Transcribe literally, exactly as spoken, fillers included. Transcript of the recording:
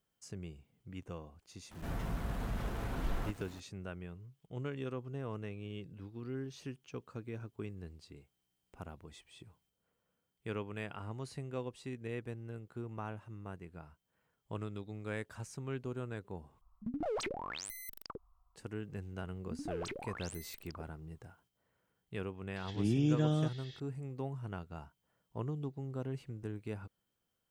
말씀이 믿어지십니다. 믿어지신다면 오늘 여러분의 언행이 누구를 실족하게 하고 있는지 바라보십시오. 여러분의 아무 생각 없이 내뱉는 그 말 한마디가 어느 누군가의 가슴을 도려내고 저를 낸다는 것을 깨달으시기 바랍니다. 여러분의 아무 생각 없이 하는 그 행동 하나가 어느 누군가를 힘들게 하고